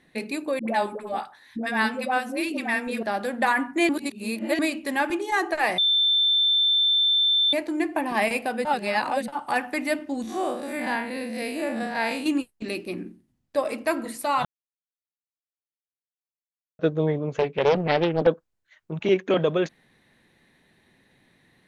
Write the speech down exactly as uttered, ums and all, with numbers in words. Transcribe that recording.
लेती हूँ, कोई डाउट हुआ मैं मैम के पास गई कि मैम ये बता दो, डांटने मुझे में इतना भी नहीं आता है, ये तुमने पढ़ाया कभी आ गया, और और फिर जब पूछो आई ही नहीं, लेकिन तो इतना गुस्सा। तो तुम एकदम सही कह रहे हो, मैं भी मतलब उनकी एक तो डबल